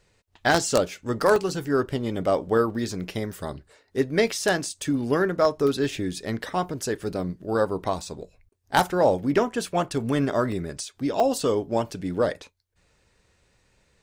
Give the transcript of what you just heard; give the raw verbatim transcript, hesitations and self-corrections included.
As such, regardless of your opinion about where reason came from, it makes sense to learn about those issues and compensate for them wherever possible. After all, we don't just want to win arguments, we also want to be right.